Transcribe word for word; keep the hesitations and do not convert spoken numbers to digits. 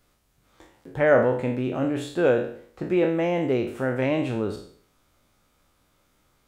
The parable can be understood to be a mandate for evangelism.